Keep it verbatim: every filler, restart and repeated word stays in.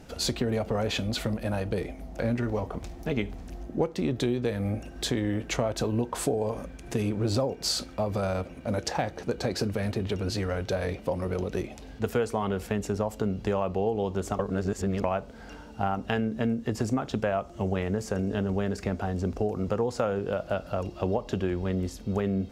security operations from N A B. Andrew, welcome. Thank you. What do you do then to try to look for the results of a, an attack that takes advantage of a zero-day vulnerability? The first line of defence is often the eyeball or the something that's in your right. Um, and, and it's as much about awareness, and an awareness campaign is important, but also a, a, a what to do when, you, when